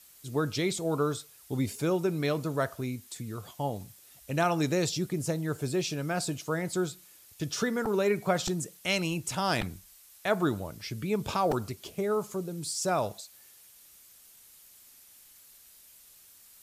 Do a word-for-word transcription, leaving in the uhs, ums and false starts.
where Jase orders will be filled and mailed directly to your home. And not only this, you can send your physician a message for answers to treatment-related questions anytime. Everyone should be empowered to care for themselves.